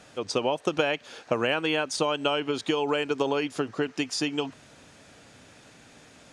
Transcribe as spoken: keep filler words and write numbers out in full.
So off the back, around the outside, Nova's Girl ran to the lead from Cryptic Signal.